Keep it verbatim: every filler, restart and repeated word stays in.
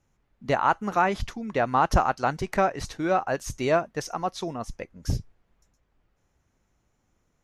Der Artenreichtum der Mata atlantica ist höher als der des Amazonasbeckens.